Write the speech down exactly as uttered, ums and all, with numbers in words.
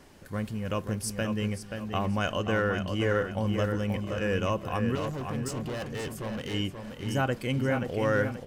ranking it up and spending uh, my other gear on leveling it up. I'm really hoping to get it from a exotic engram or